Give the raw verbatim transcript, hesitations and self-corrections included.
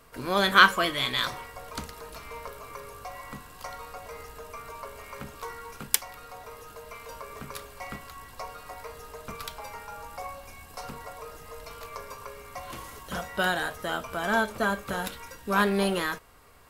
We're more than halfway there now. Da, ba, da, da, ba, da, da, da. Running out.